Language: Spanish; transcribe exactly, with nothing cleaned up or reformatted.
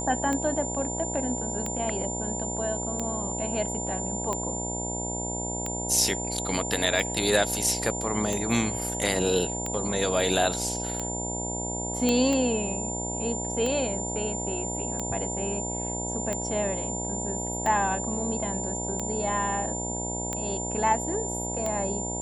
gusta tanto el deporte, pero entonces de ahí de pronto puedo como ejercitarme un poco. Sí, es como tener actividad física por medio, mm, el, por medio bailar. Sí, y sí, sí, sí, sí, me parece súper chévere. Entonces estaba como mirando estos días eh, clases que hay